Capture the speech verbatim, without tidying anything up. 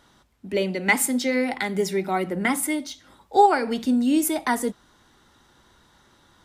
blame the messenger and disregard the message, or we can use it as a